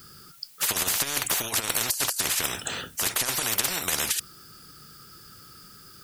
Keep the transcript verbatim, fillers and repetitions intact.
For the third quarter in succession, the company didn't manage